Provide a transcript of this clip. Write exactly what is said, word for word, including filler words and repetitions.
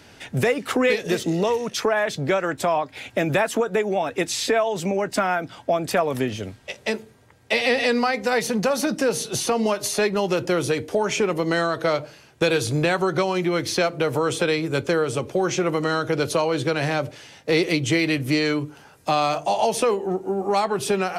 They create this low trash gutter talk, and that's what they want. It sells more time on television. And, and, and Mike Dyson, doesn't this somewhat signal that there's a portion of America that is never going to accept diversity, that there is a portion of America that's always going to have a, a jaded view? Uh, also, Robertson,